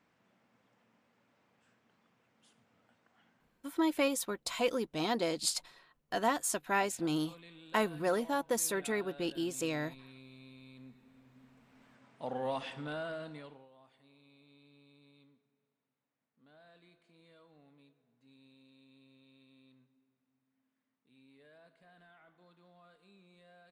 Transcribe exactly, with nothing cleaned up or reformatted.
Half of my face were tightly bandaged. That surprised me. I really thought this surgery would be easier.